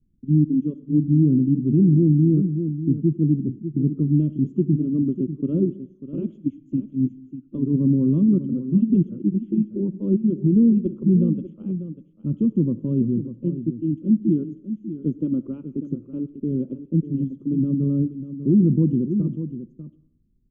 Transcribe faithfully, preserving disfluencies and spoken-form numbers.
You can just one year, and indeed within one year, it's difficult with the, with the government actually sticking to the numbers they put out. But actually, we should see things out over more longer term, or medium term, even three, four, five years. We know even coming down the track, not just over five years, but ten, fifteen, twenty years, there's demographics of healthcare, pensions coming down the line. But we have a budget that stops.